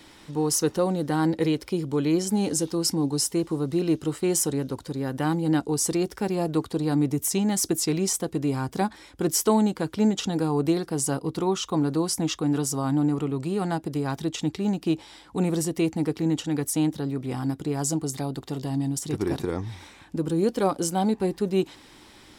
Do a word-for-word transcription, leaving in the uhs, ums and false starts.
Bo svetovni dan redkih bolezni, zato smo v goste povabili profesorja doktorja Damjana Osredkarja, doktorja medicine, specialista pediatra, predstojnika kliničnega oddelka za otroško, mladostniško in razvojno nevrologijo na Pediatrični kliniki Univerzitetnega kliničnega centra Ljubljana. Prijazen pozdrav, doktor Damjan Osredkar. Dobro jutro. Dobro jutro. Z nami pa je tudi